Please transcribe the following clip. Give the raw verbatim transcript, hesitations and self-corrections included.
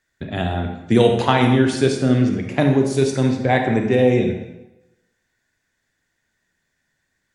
and the old Pioneer systems and the Kenwood systems back in the day. And